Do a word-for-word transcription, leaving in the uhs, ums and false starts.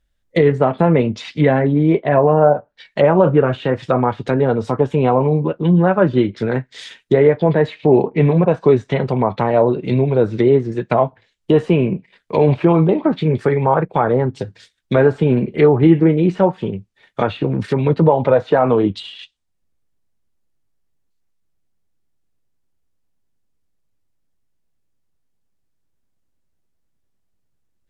Exatamente. E aí ela ela vira a chefe da máfia italiana, só que assim, ela não, não leva jeito, né? E aí acontece, tipo, inúmeras coisas tentam matar ela inúmeras vezes e tal. E assim, um filme bem curtinho, foi uma hora e quarenta, mas assim, eu ri do início ao fim. Eu acho um filme muito bom pra assistir à noite.